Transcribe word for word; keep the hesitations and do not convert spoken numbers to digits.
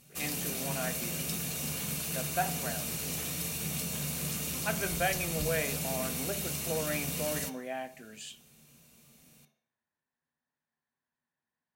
into one idea, the background. I've been banging away on liquid fluorine thorium reactors